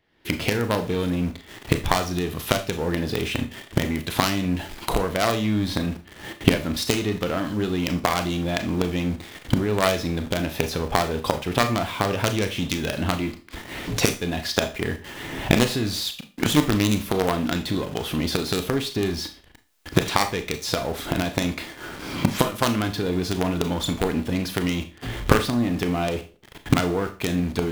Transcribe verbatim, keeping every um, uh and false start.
If you care about building a positive, effective organization, maybe you've defined core values and you have them stated but aren't really embodying that and living and realizing the benefits of a positive culture. We're talking about how, how do you actually do that and how do you take the next step here. And this is super meaningful on, on two levels for me. So, so the first is the topic itself, and I think fu- fundamentally this is one of the most important things for me personally and through my my work and the